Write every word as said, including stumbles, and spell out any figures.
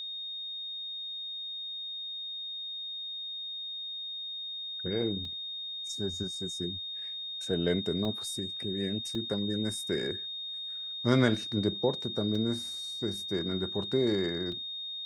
Ok. Sí, sí, sí, sí. Excelente, ¿no? Pues sí, qué bien. Sí, también este. Bueno, en el, el deporte también es, este, en el deporte.